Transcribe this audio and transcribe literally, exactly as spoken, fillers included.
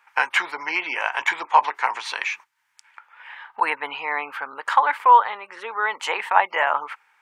and to the media and to the public conversation. We have been hearing from the colorful and exuberant Jay Fidel, who